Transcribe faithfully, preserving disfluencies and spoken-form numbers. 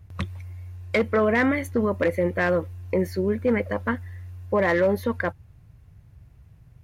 El programa estuvo presentado, en su última etapa, por Alonso Caparrós.